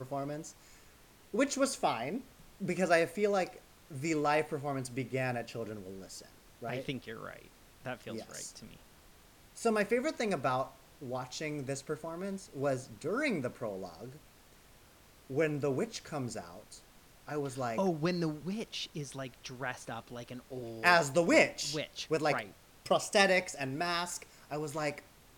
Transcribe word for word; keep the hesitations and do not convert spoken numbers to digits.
performance, which was fine because I feel like the live performance began at Children Will Listen, right? I think you're right. That feels yes. right to me. So my favorite thing about watching this performance was during the prologue, when the witch comes out, I was like... Oh, when the witch is, like, dressed up like an old... As the witch. Witch, With, like, right. prosthetics and mask. I was like,